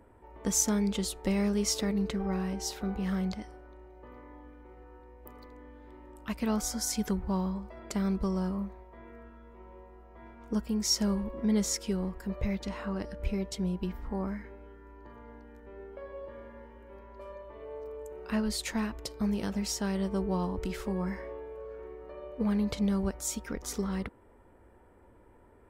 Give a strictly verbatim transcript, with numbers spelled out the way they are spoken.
the sun just barely starting to rise from behind it. I could also see the wall down below, looking so minuscule compared to how it appeared to me before. I was trapped on the other side of the wall before, wanting to know what secrets lied.